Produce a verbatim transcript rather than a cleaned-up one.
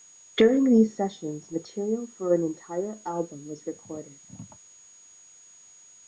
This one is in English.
During these sessions material for an entire album was recorded.